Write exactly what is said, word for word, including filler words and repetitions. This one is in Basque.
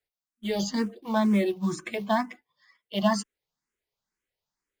Josep Manel Busquetak eraso